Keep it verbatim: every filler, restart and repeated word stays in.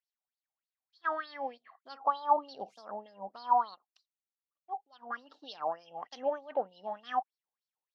ใช่แล้วก็มีอกเซลล์แล้วก็แบบพวกวันน้ำเขียวอะไรเงี้ยแต่ลูกนี้เดี๋ยวนี้โมเน่า